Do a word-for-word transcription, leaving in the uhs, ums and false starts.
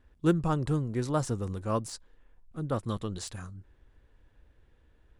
Limpang Tung is lesser than the gods, and doth not understand.